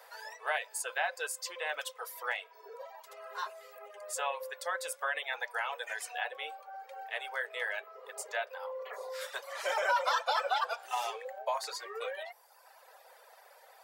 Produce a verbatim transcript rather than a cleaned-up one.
Right, so that does two damage per frame. Ah. So if the torch is burning on the ground and there's an enemy anywhere near it, it's dead now. um, Bosses included.